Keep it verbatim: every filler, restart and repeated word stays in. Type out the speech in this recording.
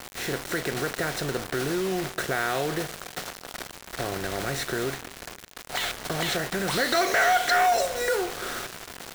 Should have freaking ripped out some of the blue cloud. Oh no, am I screwed? Oh, I'm sorry. No, no, Miracle! Miracle! No!